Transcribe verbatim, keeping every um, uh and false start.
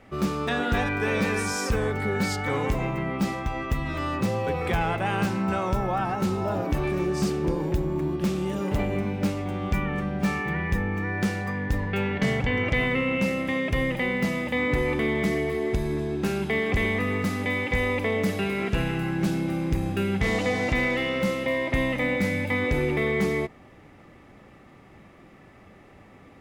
and let this circus go. But God, I know I love this rodeo.